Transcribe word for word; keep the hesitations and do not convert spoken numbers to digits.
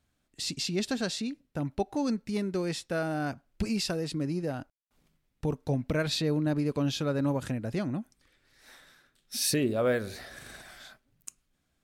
si, si esto es así, tampoco entiendo esta prisa desmedida por comprarse una videoconsola de nueva generación, ¿no? Sí, a ver...